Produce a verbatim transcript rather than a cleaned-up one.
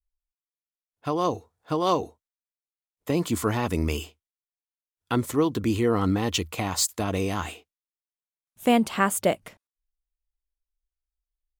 Hello, hello. Thank you for having me. I'm thrilled to be here on Magic Cast dot A I. Fantastic.